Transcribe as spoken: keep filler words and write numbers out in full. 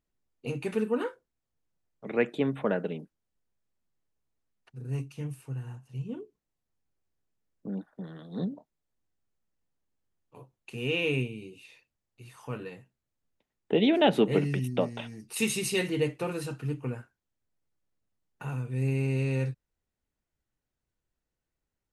¿En qué película? Requiem for a Dream. ¿Requiem for a Dream? Uh-huh. Ok. Híjole. Te di una super el... pistota. Sí, sí, sí, el director de esa película. A ver.